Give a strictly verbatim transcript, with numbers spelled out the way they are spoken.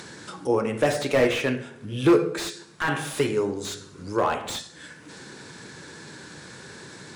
or an investigation looks and feels right.